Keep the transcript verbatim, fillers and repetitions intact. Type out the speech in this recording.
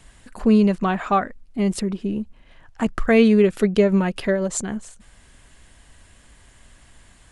"Queen of my heart," answered he, "I pray you to forgive my carelessness."